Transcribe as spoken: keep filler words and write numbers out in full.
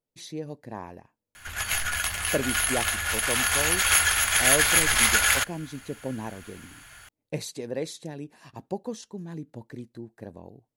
najvyššieho kráľa. Prvých piatich potomkov Eobrek videl okamžite po narodení. Ešte vrešťali a pokožku mali pokrytú krvou.